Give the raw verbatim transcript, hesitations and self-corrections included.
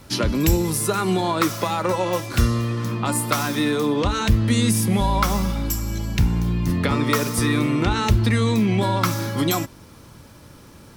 Шагнув за мой порог, оставила письмо в конверте на трюмо. В нем